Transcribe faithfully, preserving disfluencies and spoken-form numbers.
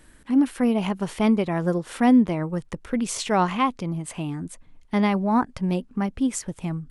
I'm afraid I have offended our little friend there with the pretty straw hat in his hands, and I want to make my peace with him.